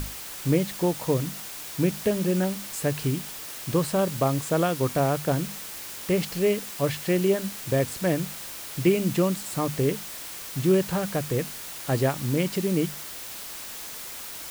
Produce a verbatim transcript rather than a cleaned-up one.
ᱢᱮᱪ ᱠᱚ ᱠᱷᱚᱱ ᱢᱤᱫᱴᱟᱝ ᱨᱮᱱᱟᱜ ᱥᱟᱹᱠᱷᱤ ᱫᱚᱥᱟᱨ ᱵᱟᱝ ᱥᱟᱞᱟ ᱜᱚᱴᱟ ᱟᱠᱟᱱ ᱴᱮᱥᱴ ᱨᱮ ᱚᱥᱴᱨᱮᱞᱤᱭᱟᱱ ᱵᱮᱴᱥᱢᱮᱱ ᱰᱤᱱ ᱡᱚᱱᱥ ᱥᱟᱣᱛᱮ ᱡᱩᱭᱛᱷᱟ ᱠᱟᱛᱮᱫ ᱟᱡᱟᱜ ᱢᱮᱪ ᱨᱤᱱᱤᱡ